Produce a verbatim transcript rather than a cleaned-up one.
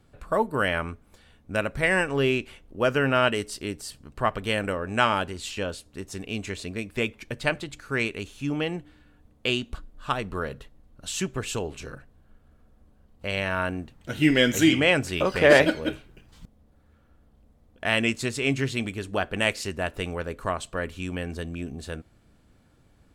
program that apparently, whether or not it's it's propaganda or not, it's just, it's an interesting thing. They attempted to create a human-ape hybrid, a super soldier, and a humanzee. A humanzee, okay. Basically. And it's just interesting because Weapon X did that thing where they crossbred humans and mutants, and